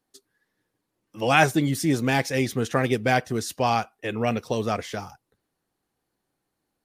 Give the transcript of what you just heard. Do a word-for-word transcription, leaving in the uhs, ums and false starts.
the last thing you see is Max Abmas trying to get back to his spot and run to close out a shot.